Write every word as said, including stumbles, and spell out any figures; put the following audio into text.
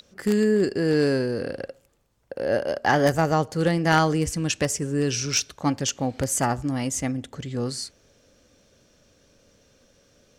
que uh, a dada altura ainda há ali assim uma espécie de ajuste de contas com o passado, não é? Isso é muito curioso.